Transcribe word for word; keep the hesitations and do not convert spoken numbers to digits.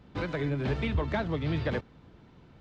trenta canciones de Phil por Cashbox y música.